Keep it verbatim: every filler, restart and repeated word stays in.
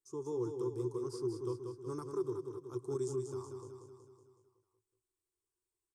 Suo volto, ben conosciuto, non ha prodotto alcun risultato.